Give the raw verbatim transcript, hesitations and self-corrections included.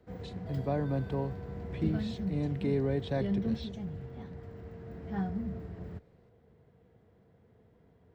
environmental, peace, and gay rights activist.